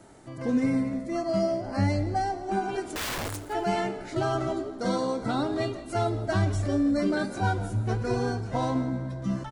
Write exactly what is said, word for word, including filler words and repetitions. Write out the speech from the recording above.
Voor nu weer eine Wohle geschlagen, da kann ich zum Dank Stunde mal zwanzig Uhr kommen.